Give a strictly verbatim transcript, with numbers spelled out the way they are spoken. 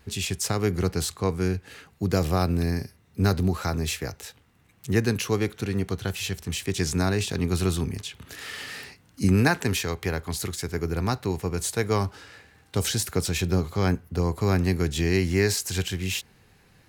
ci się cały groteskowy, udawany, nadmuchany świat. Jeden człowiek, który nie potrafi się w tym świecie znaleźć, ani go zrozumieć. I na tym się opiera konstrukcja tego dramatu. Wobec tego to wszystko, co się dookoła, dookoła niego dzieje, jest rzeczywiście